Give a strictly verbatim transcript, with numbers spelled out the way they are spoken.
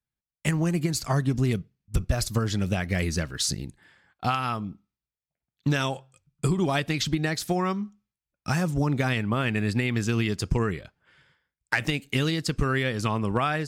and went against arguably a, the best version of that guy he's ever seen. Um, now, who do I think should be next for him? I have one guy in mind, and his name is Ilia Topuria. I think Ilia Topuria is on the rise.